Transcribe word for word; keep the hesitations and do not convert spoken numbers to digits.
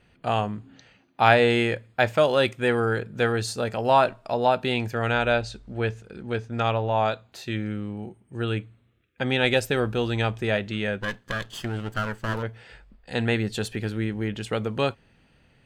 Um, I I felt like there were there was like a lot a lot being thrown at us with with not a lot to really. I mean, I guess they were building up the idea that, that she was without her father, and maybe it's just because we we just read the book.